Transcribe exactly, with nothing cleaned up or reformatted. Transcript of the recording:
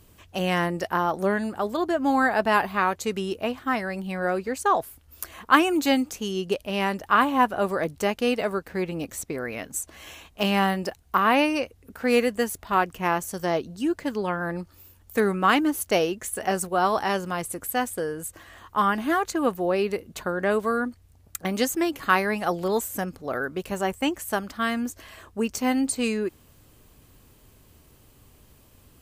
and uh, learn a little bit more about how to be a hiring hero yourself. I am Jen Teague, and I have over a decade of recruiting experience. And I created this podcast so that you could learn through my mistakes as well as my successes on how to avoid turnover and just make hiring a little simpler, because I think sometimes we tend to